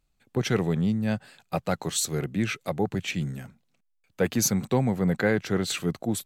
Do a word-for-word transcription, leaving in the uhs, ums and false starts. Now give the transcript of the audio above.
почервоніння, а також свербіж або печіння. Такі симптоми виникають через швидку